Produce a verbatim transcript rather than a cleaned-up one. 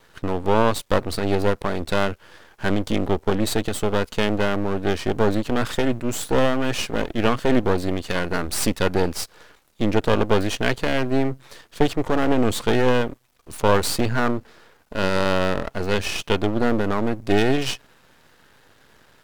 نواست، بعد مثلا یه ذره پایین‌تر همین گینگوپولیسه که صحبت کردیم در موردش. یه بازی که من خیلی دوست دارمش و ایران خیلی بازی می‌کردم، سیتادلز. اینجا تا حالا بازیش نکردیم. فکر می‌کنم یه نسخه فارسی هم ازش داده بودن به نام دژ.